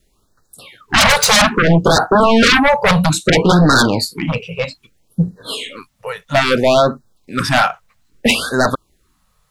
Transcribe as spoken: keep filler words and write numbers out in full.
O luchar contra un lobo con tus propias manos. ¿Qué es esto? Pues la verdad, o sea, la